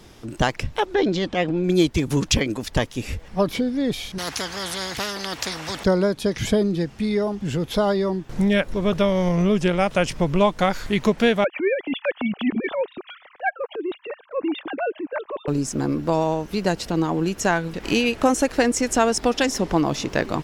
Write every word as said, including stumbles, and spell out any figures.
Tak, a będzie tak mniej tych włóczęgów takich. Oczywiście. Dlatego, że pełno tych buteleczek wszędzie piją, rzucają. Nie, bo będą ludzie latać po blokach i kupywać. Alkoholizmem, bo widać to na ulicach i konsekwencje całe społeczeństwo ponosi tego.